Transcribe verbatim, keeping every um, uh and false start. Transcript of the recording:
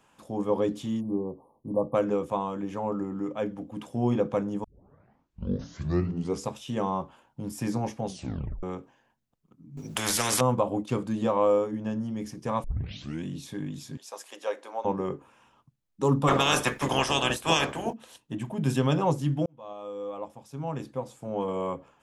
trop overrated, heu, il a pas le enfin les gens le le hype beaucoup trop, il a pas le niveau. Au final, il nous a sorti un une saison, je pense, heu, de zinzin, bah, Rookie of the Year, heu, unanime et cetera. Il se il se il s'inscrit directement dans le dans le palmarès des plus grands joueurs de l'histoire et tout. Et du coup, deuxième année, on se dit: «Bon, bah, heu» alors forcément, les Spurs font, heu